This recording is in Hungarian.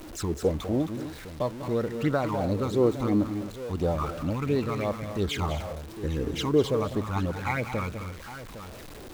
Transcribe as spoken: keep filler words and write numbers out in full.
szó pont hu, akkor kiválóan igazoltam, hogy a Norvég Alap és a Soros Alapítványok által